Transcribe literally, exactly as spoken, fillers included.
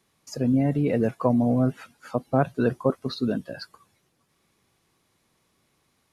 Stranieri e del Commonwealth fa parte del corpo studentesco.